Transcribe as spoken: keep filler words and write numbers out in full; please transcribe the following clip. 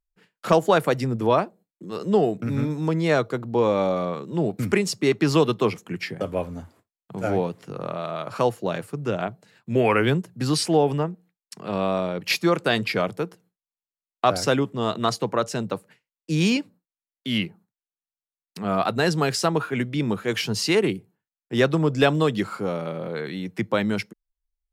Half-Life один и два. Ну, угу. м- мне как бы... Ну, в принципе, эпизоды тоже включаю. Забавно. Вот. Так. Half-Life, да. Morrowind, безусловно. Четвертый Uncharted. Абсолютно так. на сто процентов. И... И... Одна из моих самых любимых экшн-серий, я думаю, для многих, и ты поймешь,